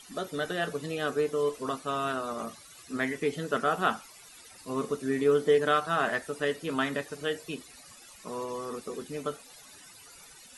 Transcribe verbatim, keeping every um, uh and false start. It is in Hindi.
बस मैं तो यार कुछ नहीं, यहाँ पे तो थोड़ा सा मेडिटेशन कर रहा था और कुछ वीडियोस देख रहा था एक्सरसाइज की, माइंड एक्सरसाइज की, और तो कुछ नहीं, बस